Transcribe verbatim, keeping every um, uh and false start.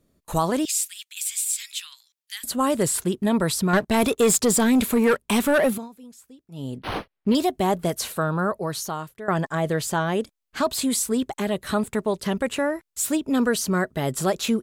Quality sleep is essential. That's why the Sleep Number Smart Bed is designed for your ever-evolving sleep needs. Need a bed that's firmer or softer on either side? Helps you sleep at a comfortable temperature? Sleep Number Smart Beds let you